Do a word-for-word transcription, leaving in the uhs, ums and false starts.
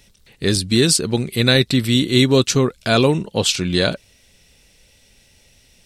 SBS এবং এনআইটিভি এই বছর অ্যালোন অস্ট্রেলিয়া